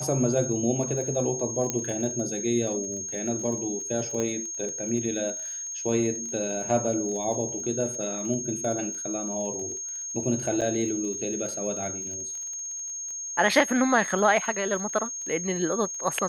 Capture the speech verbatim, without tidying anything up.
حسب مزاجهم، وهم كده كده القطط برضو كائنات مزاجية، وكائنات برضو فيها شوية تميل إلى شوية آه، هبل وعبط وكده، فممكن فعلا نتخليها نهار، وممكن نتخليها ليل وتقلبها سواد علينا مثلا. انا شايف ان هم هيخلوها اي حاجه الا المطره، لان القطط اصلا